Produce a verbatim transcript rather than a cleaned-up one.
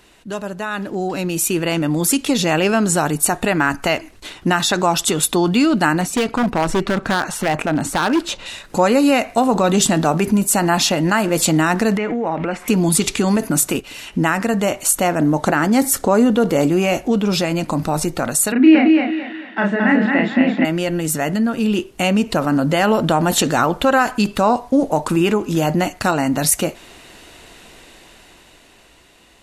Dobar dan u emisiji Vreme muzike, želi vam Zorica Premate. Naša gošća u studiju danas je kompozitorka Svetlana Savić, koja je ovogodišnja dobitnica naše najveće nagrade u oblasti muzičke umetnosti, nagrade Stevan Mokranjac, koju dodeljuje Udruženje kompozitora Srbije, a za najuspešnije premijerno izvedeno ili emitovano delo domaćeg autora, i to u okviru jedne kalendarske